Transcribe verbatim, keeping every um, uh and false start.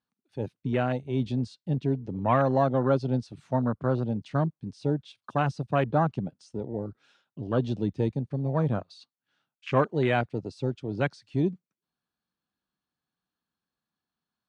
F B I agents entered the Mar-a-Lago residence of former President Trump in search of classified documents that were allegedly taken from the White House. Shortly after the search was executed,